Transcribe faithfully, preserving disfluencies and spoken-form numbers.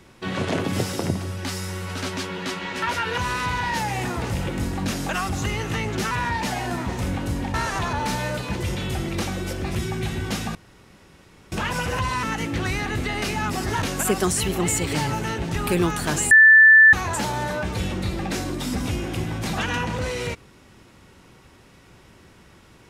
C'est en suivant ses rêves que l'on trace.